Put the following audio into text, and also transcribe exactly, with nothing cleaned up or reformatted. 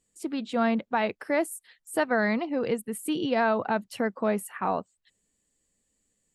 to be joined by Chris Severn, who is the C E O of Turquoise Health.